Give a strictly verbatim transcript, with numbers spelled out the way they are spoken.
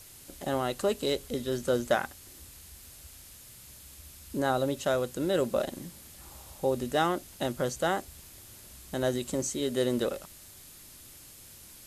And when I click it, it just does that. Now let me try with the middle button. Hold it down and press that. And as you can see, it didn't do it.